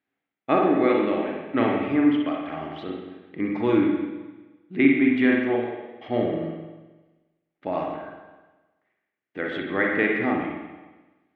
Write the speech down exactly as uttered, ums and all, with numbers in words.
Other well-known hymns by Thompson include Lead Me Gentle Home, Father, There's a Great Day Coming,